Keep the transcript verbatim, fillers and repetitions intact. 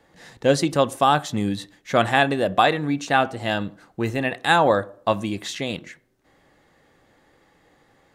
Dusty told Fox News, Sean Hannity, that Biden reached out to him within an hour of the exchange.